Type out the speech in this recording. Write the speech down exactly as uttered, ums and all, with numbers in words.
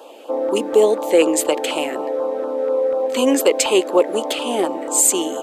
We build things that can. Things that take what we can see